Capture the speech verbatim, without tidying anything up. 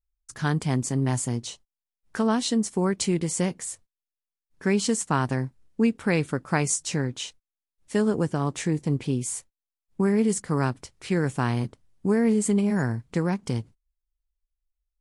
contents and message. Colossians four two to six. Gracious Father, we pray for Christ's church. Fill it with all truth and peace. Where it is corrupt, purify it. Where it is in error, direct it.